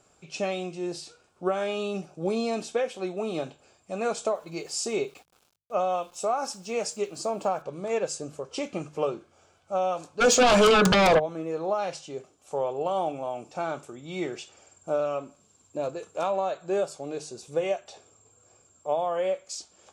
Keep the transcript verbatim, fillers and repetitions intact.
changes, rain, wind, especially wind, and they'll start to get sick. Uh, so I suggest getting some type of medicine for chicken flu. Um, this right here bottle, I mean, it'll last you for a long, long time, for years. Um, now, th I like this one. This is Vet R X.